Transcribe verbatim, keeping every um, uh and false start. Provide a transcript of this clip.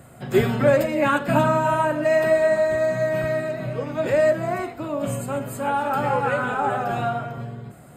तिम्रै आँखाले हेरेको संसार